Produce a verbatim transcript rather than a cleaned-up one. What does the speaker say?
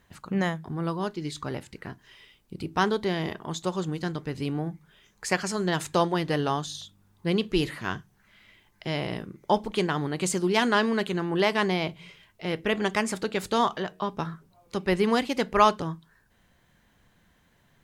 εύκολο. Ναι. Ομολογώ ότι δυσκολεύτηκα. Γιατί πάντοτε ο στόχος μου ήταν το παιδί μου. Ξέχασα τον εαυτό μου εντελώς. Δεν υπήρχα. Ε, όπου και να ήμουν. Και σε δουλειά να ήμουν και να μου λέγανε ε, πρέπει να κάνεις αυτό και αυτό. Όπα, το παιδί μου έρχεται πρώτο.